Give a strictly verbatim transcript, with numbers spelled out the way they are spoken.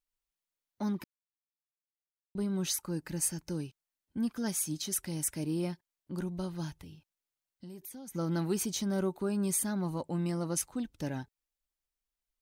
Он бы мужской красотой, не классической, а скорее грубоватой. Лицо словно высечено рукой не самого умелого скульптора,